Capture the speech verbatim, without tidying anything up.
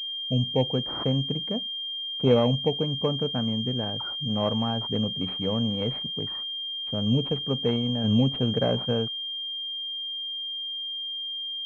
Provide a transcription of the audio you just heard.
un poco excéntrica, que va un poco en contra también de las normas de nutrición y eso, pues son muchas proteínas, muchas grasas.